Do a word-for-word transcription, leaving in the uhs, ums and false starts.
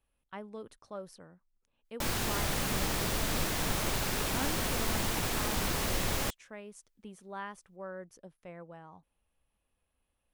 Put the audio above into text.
I looked closer. It was like traced these last words of farewell.